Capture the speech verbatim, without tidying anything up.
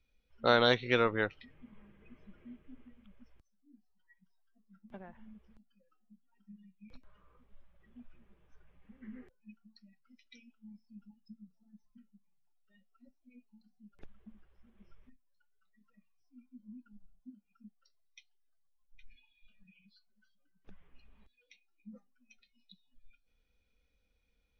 Alright, now I can get over here. Okay.